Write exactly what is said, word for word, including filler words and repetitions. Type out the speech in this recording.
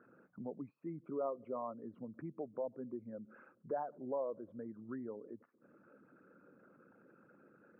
And what we see throughout John is when people bump into him, that love is made real. It's